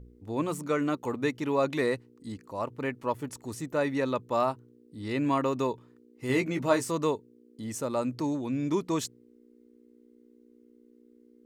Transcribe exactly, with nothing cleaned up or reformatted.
ಬೋನಸ್ಗಳ್ನ ಕೊಡ್ಬೇಕಿರುವಾಗ್ಲೇ ಈ corporate profits ಕುಸೀತಾ ಇವ್ಯಲ್ಲಪ್ಪ! ಏನ್ ಮಾಡೋದೋ, ಹೇಗ್ ನಿಭಾಯ್ಸೋದೋ ಈ ಸಲ ಅಂತೂ ಒಂದೂ ತೋಚ್ತಿಲ್ಲ.